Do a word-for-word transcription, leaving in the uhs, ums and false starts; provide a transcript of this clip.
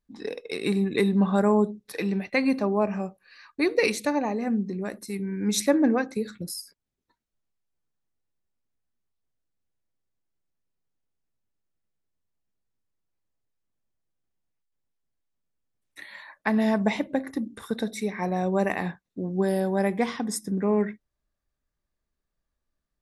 ال- المهارات اللي محتاج يطورها، ويبدأ يشتغل عليها من دلوقتي مش لما الوقت يخلص. أنا بحب أكتب خططي على ورقة و- وأراجعها باستمرار.